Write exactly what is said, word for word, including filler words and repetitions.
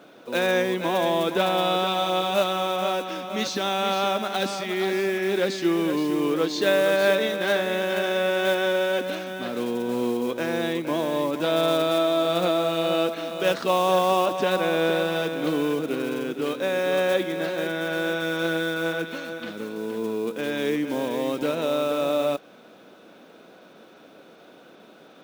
ای مادر میشم اسیر شور و شینت، مرو ای مادر به خاطر نور دو عینت، مرو ای مادر